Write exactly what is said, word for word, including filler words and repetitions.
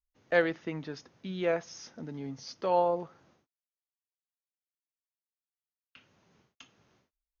everything just E S, and then you install.